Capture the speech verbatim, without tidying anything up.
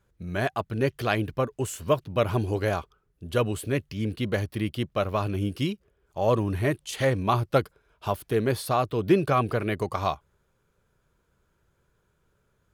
میں اپنے کلائنٹ پر اس وقت برہم ہو گیا جب اس نے ٹیم کی بہتری کی پرواہ نہیں کی اور انہیں چھ ماہ تک ہفتے میں ساتوں دن کام کرنے کو کہا۔